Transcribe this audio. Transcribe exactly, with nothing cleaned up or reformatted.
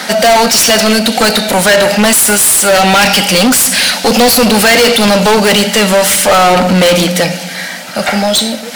От изследването, което проведохме с MarketLinks относно доверието на българите в а, медиите. Ако може...